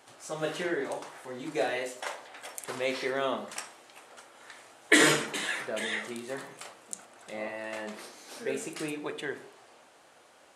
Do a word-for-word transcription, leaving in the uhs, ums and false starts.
some material for you guys to make your own dubbing teaser. And basically what you're